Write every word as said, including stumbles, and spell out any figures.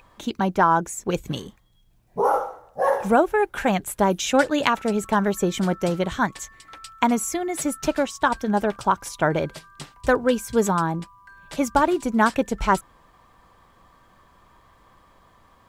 keep my dogs with me. Grover Krantz died shortly after his conversation with David Hunt, and as soon as his ticker stopped, another clock started. The race was on. His body did not get to pass